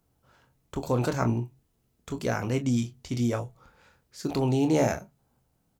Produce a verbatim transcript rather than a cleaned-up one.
ทุกคนก็ทำทุกอย่างได้ดีทีเดียวซึ่งตรงนี้เนี่ย